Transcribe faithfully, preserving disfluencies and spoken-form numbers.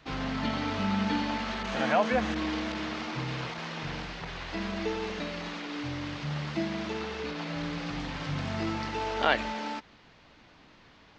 Can I help you? Hi.